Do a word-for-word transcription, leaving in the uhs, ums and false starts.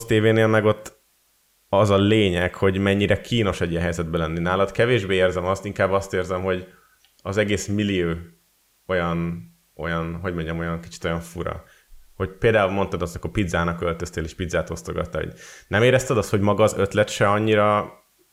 tévénél meg ott az a lényeg, hogy mennyire kínos egy ilyen helyzetben lenni. Nálad kevésbé érzem azt, inkább azt érzem, hogy az egész millió olyan, olyan, hogy mondjam, olyan kicsit olyan fura. Hogy például mondtad azt, akkor pizzának öltöztél, és pizzát osztogattál. Nem érezted azt, hogy maga az ötlet se annyira